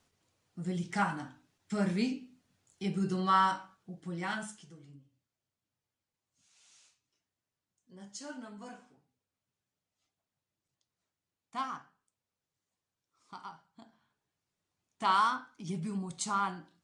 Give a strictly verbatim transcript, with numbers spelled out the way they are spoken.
velikana. Prvi je bil doma v Poljanski dolini, na Črnem vrhu. Ta, ta je bil močan